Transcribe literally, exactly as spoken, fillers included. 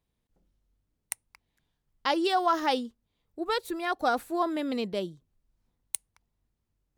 Ayie wɔ ha yi, wobɛtumi akɔ afuom memene da yi?